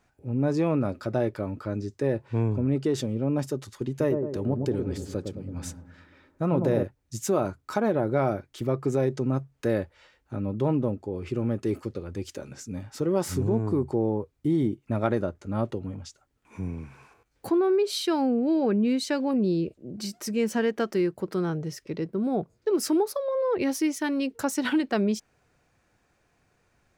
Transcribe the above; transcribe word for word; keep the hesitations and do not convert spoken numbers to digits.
同じような課題感を感じて、うん、コミュニケーションいろんな人と取りたいって思ってるような人たちもいます。なので実は彼らが起爆剤となってあのどんどんこう広めていくことができたんですね。それはすごくこう、うん、いい流れだったなと思いました。うん、このミッションを入社後に実現されたということなんですけれども、でもそもそもの安井さんに課せられたミッション